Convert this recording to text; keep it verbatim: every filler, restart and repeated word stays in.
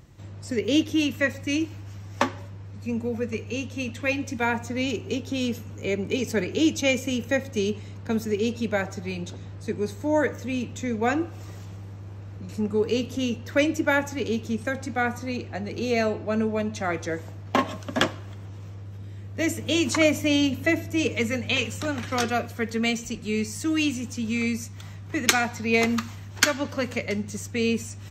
So the A K fifty, you can go with the A K twenty battery. A K, um, eight, sorry, H S A fifty comes with the A K battery range. So it goes four, three, two, one. You can go A K twenty battery, A K thirty battery, and the A L one oh one charger. This H S A fifty is an excellent product for domestic use. So easy to use. Put the battery in, double click it into space.